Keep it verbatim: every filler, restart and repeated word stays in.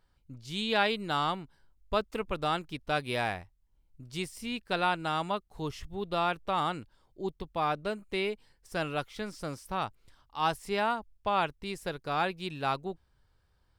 जी आई नाम पत्र प्रदान कीता गेआ ऐ, जिसी कला नामक खुशबूदार धान उत्पादन ते संरक्षण संस्था आसेआ भारती सरकार गी लागू